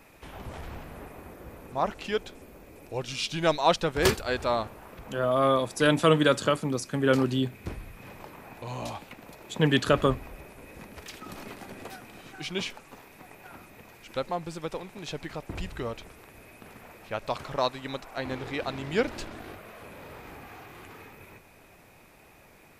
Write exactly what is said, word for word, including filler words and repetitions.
Markiert. Boah, die stehen am Arsch der Welt, Alter. Ja, auf der Entfernung wieder treffen, das können wieder nur die. Oh. Ich nehme die Treppe. Ich nicht. Ich bleib mal ein bisschen weiter unten. Ich habe hier gerade einen Piep gehört. Hier hat doch gerade jemand einen reanimiert.